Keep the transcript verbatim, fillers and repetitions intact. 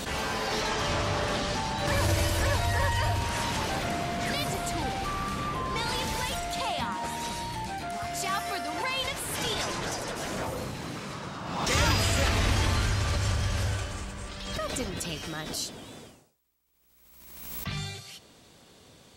Didn't take much.